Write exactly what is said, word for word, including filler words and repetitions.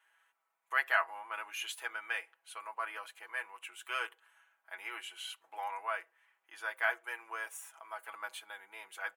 breakout room, and it was just him and me. So nobody else came in, which was good. And he was just blown away. He's like, I've been with, I'm not going to mention any names, I've